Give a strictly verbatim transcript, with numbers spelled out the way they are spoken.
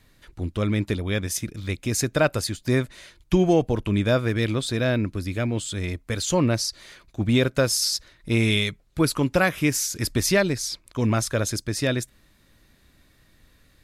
Puntualmente le voy a decir de qué se trata. Si usted tuvo oportunidad de verlos, eran, pues digamos, eh, personas cubiertas eh, pues con trajes especiales, con máscaras especiales.